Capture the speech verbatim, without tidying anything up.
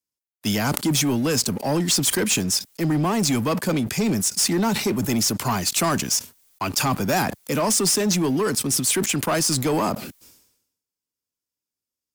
The app gives you a list of all your subscriptions and reminds you of upcoming payments so you're not hit with any surprise charges. On top of that, it also sends you alerts when subscription prices go up.